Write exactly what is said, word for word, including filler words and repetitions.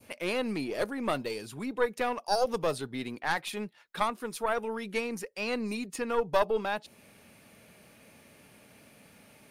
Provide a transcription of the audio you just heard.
and me every Monday as we break down all the buzzer-beating action, conference rivalry games, and need-to-know bubble match.